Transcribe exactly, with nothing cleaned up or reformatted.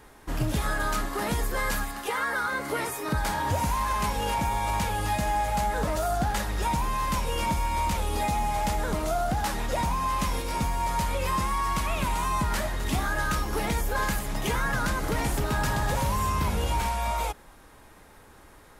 Count on Christmas, count on Christmas. Yeah, yeah, yeah. Oh, yeah, yeah, yeah. Oh, yeah, yeah, yeah, yeah. Count on Christmas, count on Christmas. Yeah, yeah.